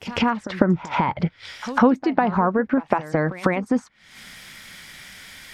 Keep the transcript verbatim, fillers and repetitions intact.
Cast from TED, hosted by Harvard professor Frances